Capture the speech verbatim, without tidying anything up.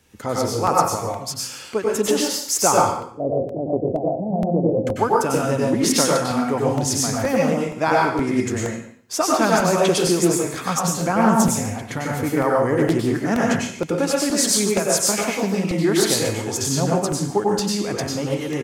causes lots of problems. But to just stop, work done, then restart time, go home to see my family, that would be the dream. Sometimes life just feels like a constant balancing act, trying to figure out where to give your energy. But the best way to squeeze that special thing into your schedule is to know what's important to you and to make it